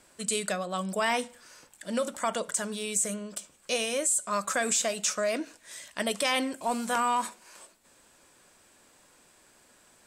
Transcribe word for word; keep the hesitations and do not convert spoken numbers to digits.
They do go a long way. Another product I'm using is our crochet trim, and again on the